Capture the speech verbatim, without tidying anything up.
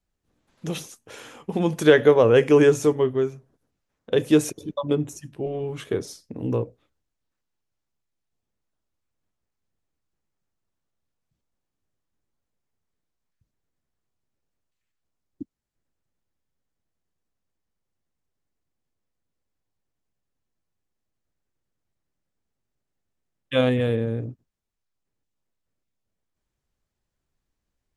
O mundo teria acabado. É que ele ia ser uma coisa. É que ia ser finalmente tipo, esquece. Não dá. Yeah, yeah, yeah.